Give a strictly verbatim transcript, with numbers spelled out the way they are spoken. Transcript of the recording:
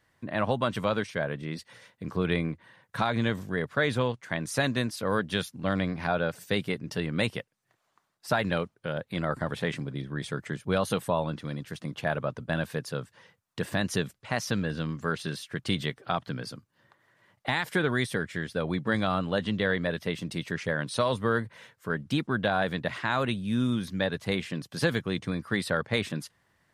and a whole bunch of other strategies, including cognitive reappraisal, transcendence, or just learning how to fake it until you make it. Side note, uh, in our conversation with these researchers, we also fall into an interesting chat about the benefits of defensive pessimism versus strategic optimism. After the researchers, though, we bring on legendary meditation teacher Sharon Salzberg for a deeper dive into how to use meditation specifically to increase our patience.